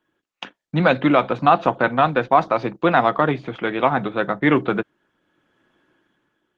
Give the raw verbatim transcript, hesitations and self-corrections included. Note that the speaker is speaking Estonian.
Nimelt üllatas Nacho Fernandez vastaseid põneva karistuslöögi lahendusega, virutades